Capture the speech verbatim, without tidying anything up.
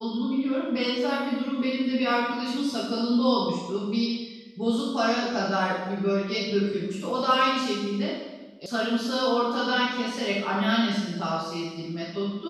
olduğunu biliyorum. Benzer bir durum benim de bir arkadaşımın sakalında olmuştu. Bir bozuk para kadar bir bölge dökülmüştü. O da aynı şekilde sarımsağı ortadan keserek, anneannesinin tavsiye ettiği bir metottu.